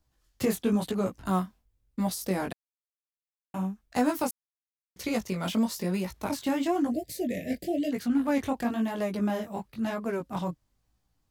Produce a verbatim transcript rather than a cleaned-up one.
Tills du måste gå upp? Ja, måste göra det. Ja. Även fast tre timmar så måste jag veta. Fast jag gör nog också det. Jag kollar liksom, vad är klockan när jag lägger mig och när jag går upp. Aha,